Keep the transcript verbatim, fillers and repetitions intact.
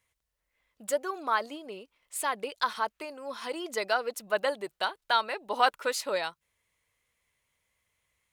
ਜਦੋਂ ਮਾਲੀ ਨੇ ਸਾਡੇ ਅਹਾਤੇ ਨੂੰ ਹਰੀ ਜਗ੍ਹਾ ਵਿੱਚ ਬਦਲ ਦਿੱਤਾ ਤਾਂ ਮੈਂ ਬਹੁਤ ਖੁਸ਼ ਹੋਇਆ।